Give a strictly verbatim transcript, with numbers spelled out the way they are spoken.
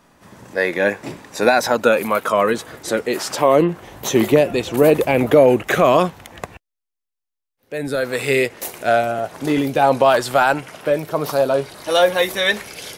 There you go. So that's how dirty my car is. So it's time to get this red and gold car. Ben's over here, uh, kneeling down by his van. Ben, come and say hello. Hello, how you doing?